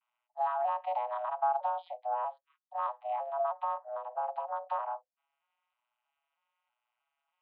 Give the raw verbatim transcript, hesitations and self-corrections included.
Laulaja nomor bordo sebelas, latihan nomor mata nomor bordo Montaro.